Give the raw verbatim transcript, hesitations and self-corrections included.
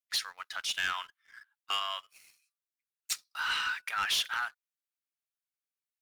for one touchdown. Um, uh, gosh, I,